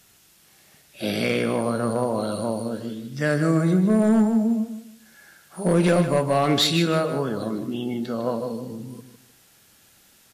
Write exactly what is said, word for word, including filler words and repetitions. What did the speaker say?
Hey, oh, oh, oh, hogy a babám szíve olyan, mint a